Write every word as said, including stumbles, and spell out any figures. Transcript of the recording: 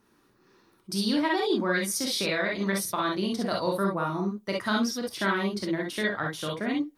Do you have any words to share in responding to the overwhelm that comes with trying to nurture our children?